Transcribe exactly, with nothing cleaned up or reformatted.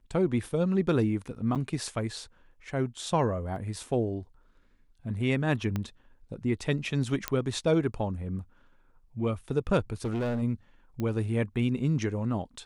Toby firmly believed that the monkey's face showed sorrow at his fall, and he imagined that the attentions which were bestowed upon him were for the purpose of learning whether he had been injured or not.